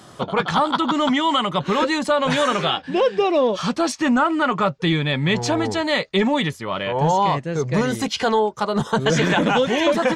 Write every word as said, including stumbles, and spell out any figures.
これ監督の妙なのかプロデューサーの妙なのかなんだろう、果たして何なのかっていうね、めちゃめちゃねエモいですよあれ。確かに確かに分析家の方の話だ。